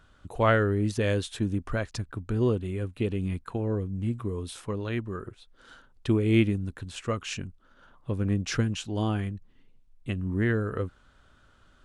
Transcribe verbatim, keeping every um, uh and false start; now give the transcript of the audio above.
inquiries as to the practicability of getting a corps of Negroes for laborers to aid in the construction of an entrenched line in rear of